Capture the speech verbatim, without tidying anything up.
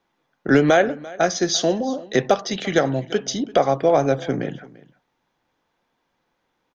Le mâle, assez sombre, est particulièrement petit par rapport à la femelle.